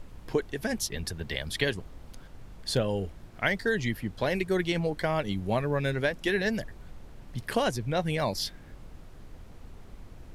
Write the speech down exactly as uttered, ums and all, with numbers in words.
put events into the damn schedule. So I encourage you, if you plan to go to Gamehole Con and you want to run an event, get it in there. Because if nothing else,